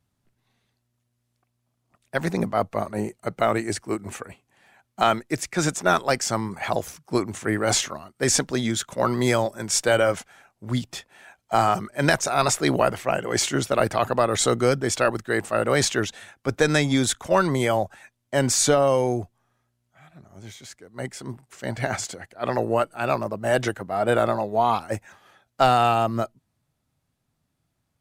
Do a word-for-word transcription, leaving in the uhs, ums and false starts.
Everything about Bounty, Bounty is gluten-free. Um, it's because it's not like some health gluten-free restaurant. They simply use cornmeal instead of wheat. Um, and that's honestly why the fried oysters that I talk about are so good. They start with great fried oysters, but then they use cornmeal. And so, I don't know, there's just, it makes them fantastic. I don't know what, I don't know the magic about it. I don't know why. Um,